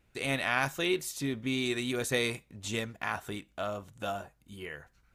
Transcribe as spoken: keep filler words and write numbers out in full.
and athletes to be the U S A Gym Athlete of the Year.